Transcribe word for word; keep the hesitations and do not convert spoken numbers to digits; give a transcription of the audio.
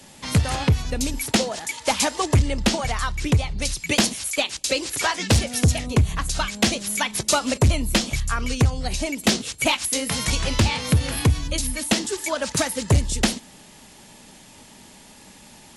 The mink sporter, the heroin importer. I be that rich bitch, stack banks by the chips. Check it, I spot pits like Spud McKenzie. I'm Leon Lahimsey, taxes is getting axes. It's essential for the presidential.